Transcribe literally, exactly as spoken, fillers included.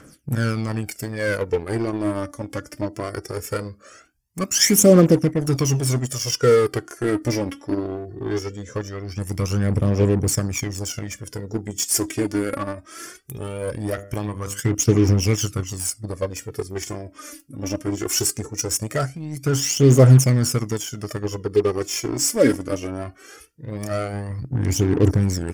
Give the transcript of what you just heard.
na LinkedInie albo maila na kontakt mapa kropka e t f m. No przyświecało nam tak naprawdę to, żeby zrobić troszeczkę tak porządku, jeżeli chodzi o różne wydarzenia branżowe, bo sami się już zaczęliśmy w tym gubić, co kiedy, a jak planować przeróżne rzeczy, także zbudowaliśmy to z myślą, można powiedzieć, o wszystkich uczestnikach i też zachęcamy serdecznie do tego, żeby dodawać swoje wydarzenia, jeżeli organizujecie.